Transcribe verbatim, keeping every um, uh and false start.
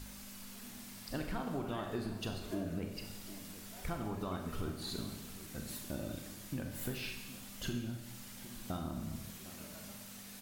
And a carnivore diet isn't just all meat. Carnivore diet includes um, it's, uh, you know, fish, tuna, um,